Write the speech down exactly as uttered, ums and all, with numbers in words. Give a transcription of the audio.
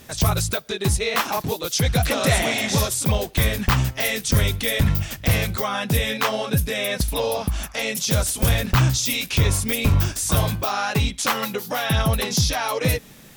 Try to step to this here, I pull the trigger and Cause dash. We was smoking and drinking and grinding on the dance floor. And just when she kissed me, somebody turned around and shouted,